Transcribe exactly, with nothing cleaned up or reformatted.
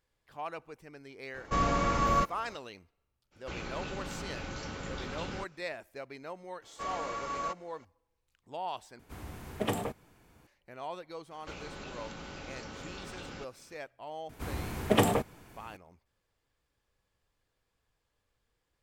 caught up with him in the air. Finally, there'll be no more sin. There'll be no more death. There'll be no more sorrow. There'll be no more loss and and all that goes on in this world. And Jesus will set all things final.